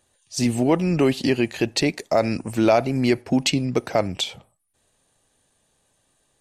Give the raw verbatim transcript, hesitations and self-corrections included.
Sie wurden durch ihre Kritik an Wladimir Putin bekannt.